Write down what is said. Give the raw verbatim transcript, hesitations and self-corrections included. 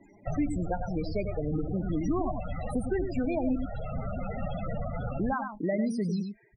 Plus une partie d'échecs comme on le font tous les jours, c'est ce que le curé a eu. Là, l'ami se dit,